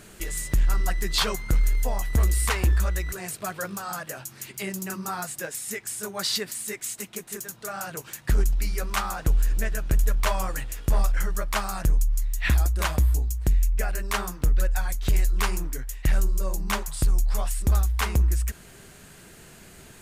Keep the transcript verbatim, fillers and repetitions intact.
Yes, I'm like the Joker, far from sane, caught a glance by Ramada in a Mazda six, so I shift six, stick it to the throttle. Could be a model, met up at the bar and bought her a bottle. How thoughtful, got a number but I can't linger. Hello Mozo, cross my fingers.